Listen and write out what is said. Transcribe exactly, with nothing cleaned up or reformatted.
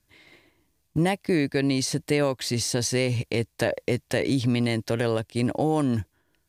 näkyykö niissä teoksissa se, että, että ihminen todellakin on